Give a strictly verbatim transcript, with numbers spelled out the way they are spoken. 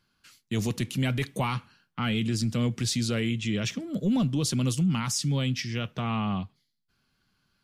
eu vou ter que me adequar a eles, então eu preciso aí de, acho que uma, duas semanas no máximo, a gente já tá